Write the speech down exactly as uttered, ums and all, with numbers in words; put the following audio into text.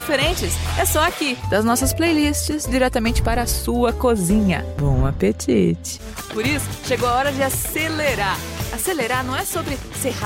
diferentes, é só aqui, das nossas playlists, diretamente para a sua cozinha. Bom apetite! Por isso, chegou a hora de acelerar. Acelerar não é sobre ser